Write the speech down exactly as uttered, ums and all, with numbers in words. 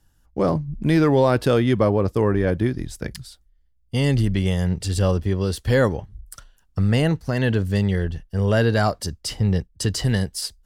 Well, neither will I tell you by what authority I do these things. And he began to tell the people this parable. A man planted a vineyard and let it out to tenant, to tenants